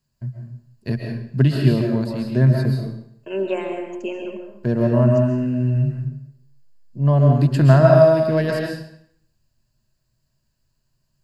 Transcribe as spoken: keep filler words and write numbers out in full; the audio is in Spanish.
eh, brígidos o así, densos, Ya entiendo. pero no han, no han dicho nada de que vaya a ser.